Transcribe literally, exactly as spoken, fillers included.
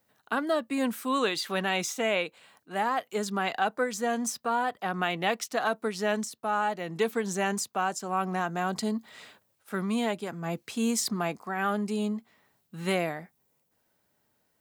I'm not being foolish when I say that is my upper Zen spot and my next to upper Zen spot and different Zen spots along that mountain. For me, I get my peace, my grounding there.